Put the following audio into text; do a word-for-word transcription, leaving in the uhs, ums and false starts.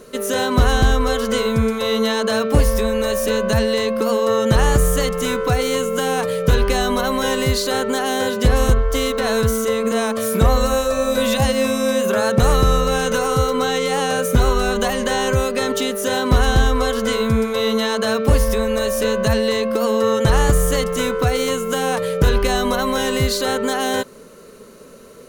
Мама, жди меня, да пусть уносит далеко нас эти поезда. Только мама лишь одна ждет тебя всегда. Снова уезжаю из родного дома я, снова вдаль дорога мчится. Мама, жди меня, да пусть уносит далеко нас эти поезда. Только мама лишь одна.